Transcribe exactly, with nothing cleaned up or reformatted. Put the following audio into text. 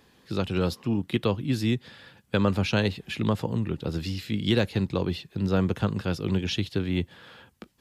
gesagt hätte, das du, geht doch easy, wäre man wahrscheinlich schlimmer verunglückt. Also wie, wie jeder kennt, glaube ich, in seinem Bekanntenkreis irgendeine Geschichte, wie